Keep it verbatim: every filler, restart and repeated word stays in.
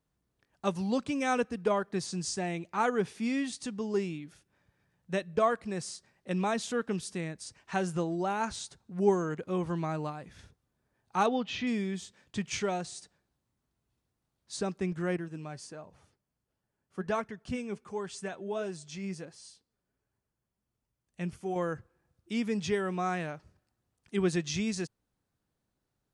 of looking out at the darkness and saying, I refuse to believe that darkness and my circumstance has the last word over my life. I will choose to trust something greater than myself. For Doctor King, of course, that was Jesus. And for even Jeremiah, it was a Jesus